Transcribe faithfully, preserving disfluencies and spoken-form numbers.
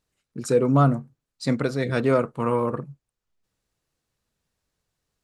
El ser humano siempre se deja llevar por,